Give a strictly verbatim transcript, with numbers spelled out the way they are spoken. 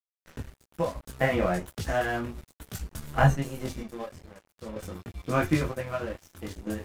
But anyway, um, I think you just need to watch it. It's awesome. The most beautiful thing about this is that